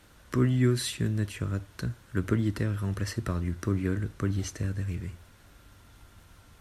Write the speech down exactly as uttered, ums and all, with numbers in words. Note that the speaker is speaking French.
Polyocyanurate, le polyéther est remplacé par du polyol, polyester dérivé.